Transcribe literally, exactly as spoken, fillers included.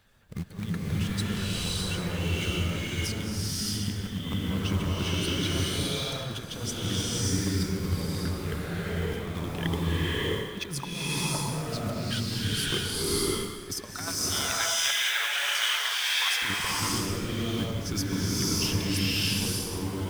ponieważ jest że często idzie z góry z mniejszym pomysły. Z okazji ze spotkania trzydziestu